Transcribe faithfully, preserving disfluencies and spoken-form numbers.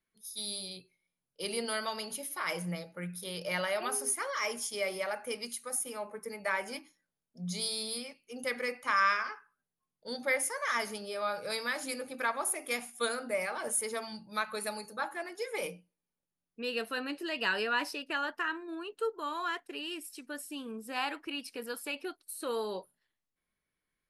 que ele normalmente faz, né? Porque ela é uma socialite, e aí ela teve, tipo assim, a oportunidade de interpretar um personagem. E eu, eu imagino que para você que é fã dela, seja uma coisa muito bacana de ver. Amiga, foi muito legal. E eu achei que ela tá muito boa atriz, tipo assim, zero críticas. Eu sei que eu sou